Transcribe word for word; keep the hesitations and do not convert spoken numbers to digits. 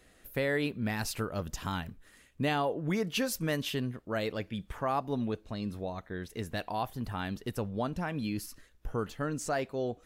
Fairy Master of Time. Now, we had just mentioned, right, like the problem with Planeswalkers is that oftentimes it's a one-time use per turn cycle.